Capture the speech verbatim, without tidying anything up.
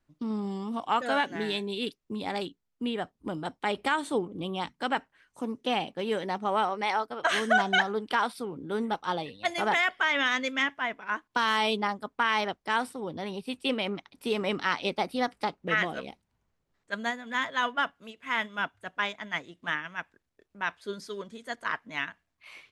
อืมของอ้อก็แบบมีเจอนะอันนี้อีกมีอะไรอีกมีแบบเหมือนแบบไปเก้าศูนย์อย่างเงี้ยก็แบบคนแก่ก็เยอะนะเพราะว่าแม่อ้อก็แบบรุ่นนั้นเนาะรุ่นเก้าศูนย์รุ่นแบบอะไรอย่างเงี้ยก็แบบอันนี้แม่ไปมาอันนี้แม่ไปปะไปนางก็ไปแบบเก้าศูนย์อะไรอย่างเงี้ยที่ จี เอ็ม เอ็ม จี เอ็ม เอ็ม อาร์ เอส แต่ที่แบบจัดอ่ะจบ่อยๆอ่ะำจำได้จำได้เราแล้วแบบมีแผนแบบจะไปอันไหนอีกมาแบบแบบซูนซูนที่จะจัดเนี้ย